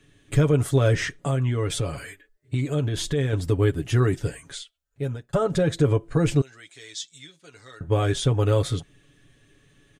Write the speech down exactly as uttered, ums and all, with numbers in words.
Kevin Flesh on your side. He understands the way the jury thinks. In the context of a personal injury case, you've been hurt by someone else's.